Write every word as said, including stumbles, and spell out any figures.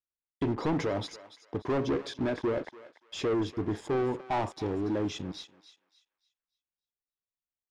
In contrast, the project network shows the before-after relations.